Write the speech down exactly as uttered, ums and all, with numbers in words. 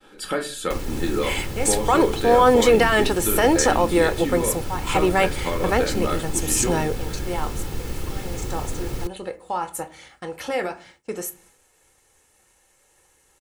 This front plunging down into the centre of Europe will bring some quite heavy rain, eventually even some snow into the Alps. It finally starts to look a little bit quieter and clearer through the